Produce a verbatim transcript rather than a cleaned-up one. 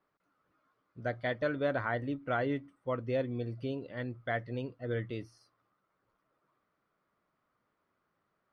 The cattle were highly prized for their milking and fattening abilities.